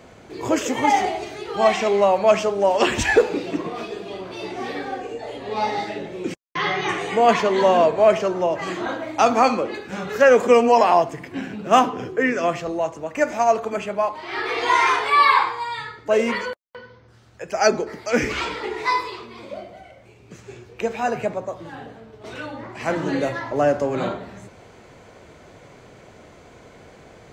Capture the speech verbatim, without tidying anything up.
خشوا خشوا ما شاء الله ما شاء الله ما شاء الله ما شاء الله. عم محمد خير وكل امور عاتك. ها ما شاء الله تبارك. كيف حالكم يا شباب؟ طيب تعقب. كيف حالك يا بطل؟ الحمد لله الله يطول عمرك.